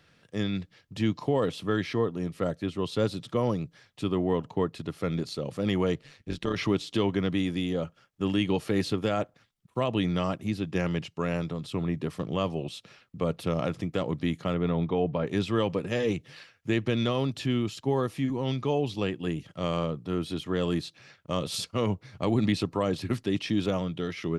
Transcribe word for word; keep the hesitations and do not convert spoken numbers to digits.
in due course, very shortly. In fact, Israel says it's going to the World Court to defend itself. Anyway, is Dershowitz still going to be the uh, the legal face of that? Probably not. He's a damaged brand on so many different levels, but uh, I think that would be kind of an own goal by Israel. But hey, they've been known to score a few own goals lately, uh, those Israelis. Uh, so I wouldn't be surprised if they choose Alan Dershowitz